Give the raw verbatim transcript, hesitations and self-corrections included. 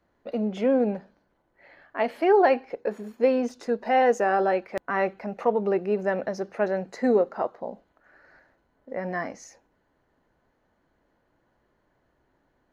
in June. I feel like these two pairs are like, I can probably give them as a present to a couple. They're nice.